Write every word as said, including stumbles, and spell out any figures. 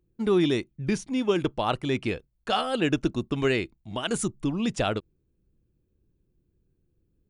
ഓർലാൻഡോയിലെ Disney world പാർക്കിലേക്ക് കാലെടുത്ത് കുത്തുമ്പഴേ മനസ്സ് തുള്ളിച്ചാടും.